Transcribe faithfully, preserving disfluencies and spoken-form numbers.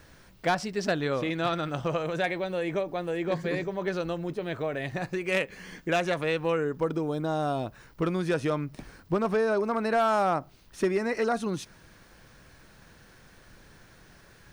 Casi te salió. Sí, no, no, no. O sea que cuando dijo, cuando dijo Fede como que sonó mucho mejor, ¿eh? Así que gracias, Fede, por, por tu buena pronunciación. Bueno, Fede, de alguna manera se viene el Asunción.